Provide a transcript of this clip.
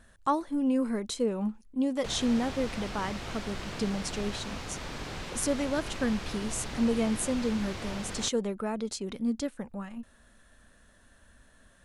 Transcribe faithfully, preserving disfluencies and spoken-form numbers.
All who knew her, too, knew that she never could abide public demonstrations, so they left her in peace and began sending her things to show their gratitude in a different way.